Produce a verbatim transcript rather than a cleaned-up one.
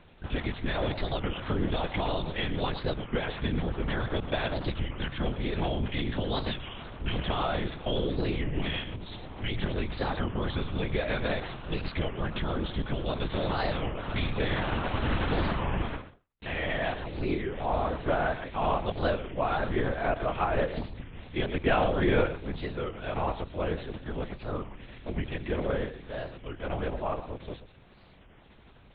Tickets now at Columbus Crew dot com and watch the best in North America battle to keep their trophy at home in Columbus. No ties, only wins. Major League Soccer versus Liga M X. League's Cup returns to Columbus, Ohio. Be there. And we are back on the Pleasant Live here at the Hyatt in the Galleria, which is a, an awesome place. If you're looking for a weekend getaway, we're going to have a lot of folks listening.